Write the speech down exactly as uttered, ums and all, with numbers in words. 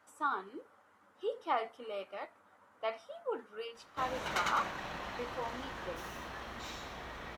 Son, he calculated that he would reach Parika before midday.